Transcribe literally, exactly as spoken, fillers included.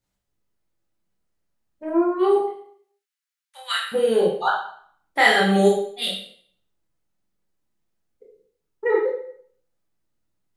หูแต่ละมุกนี่